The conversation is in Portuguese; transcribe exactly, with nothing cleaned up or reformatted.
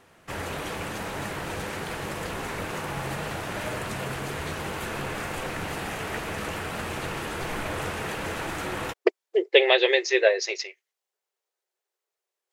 Tenho mais ou menos ideia, sim, sim.